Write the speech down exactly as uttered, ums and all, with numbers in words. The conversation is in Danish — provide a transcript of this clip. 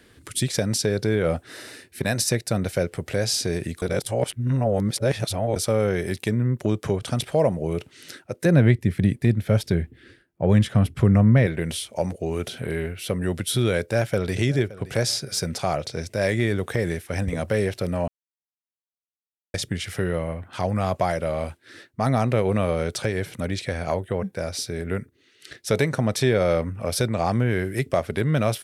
butiksansatte og finanssektoren, der faldt på plads i Grønland over så et gennembrud på transportområdet. Og den er vigtig, fordi det er den første overenskomst på normallønsområdet, øh, som jo betyder, at der falder det hele på plads centralt. Der er ikke lokale forhandlinger bagefter, når lastbilchauffører, havnearbejdere og mange andre under tre F, når de skal have afgjort deres øh, løn. Så den kommer til at, at sætte en ramme, ikke bare for dem, men også